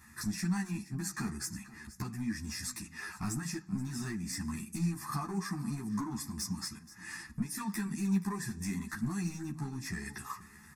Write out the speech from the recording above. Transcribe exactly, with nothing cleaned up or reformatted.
С начинаний бескорыстный, подвижнический, а значит независимый и в хорошем, и в грустном смысле. Метелкин и не просит денег, но и не получает их.